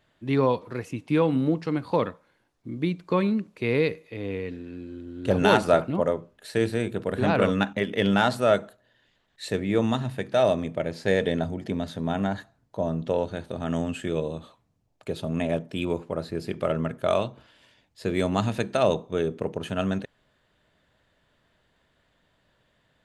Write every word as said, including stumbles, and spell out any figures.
Digo, resistió mucho mejor Bitcoin que el- Que la el bolsa, Nasdaq, ¿no? por, sí, sí, que por ejemplo el, Claro, Na- el- el Nasdaq se vio más afectado, a mi parecer, en las últimas semanas con todos estos anuncios que son negativos, por así decir, para el mercado. Se vio más afectado, eh, proporcionalmente